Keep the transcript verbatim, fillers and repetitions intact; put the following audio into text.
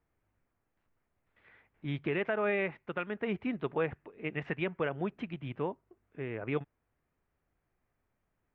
Y Querétaro es totalmente distinto, pues en ese tiempo era muy chiquitito, eh, había un